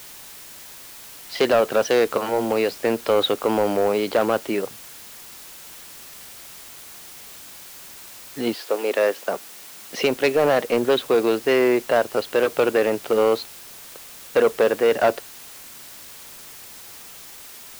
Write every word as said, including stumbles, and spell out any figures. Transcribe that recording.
Sí, la otra se ve como muy ostentoso, como muy llamativo. Listo, mira esta. Siempre ganar en los juegos de cartas, pero perder en todos, pero perder a